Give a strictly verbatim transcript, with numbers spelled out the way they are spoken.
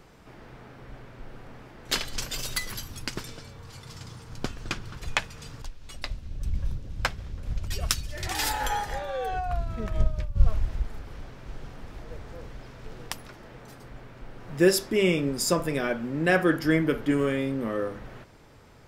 This being something I've never dreamed of doing or